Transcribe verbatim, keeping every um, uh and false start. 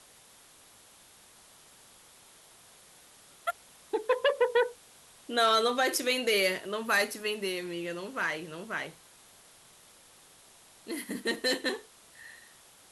Não, ela não vai te vender. Não vai te vender, amiga. Não vai, não vai.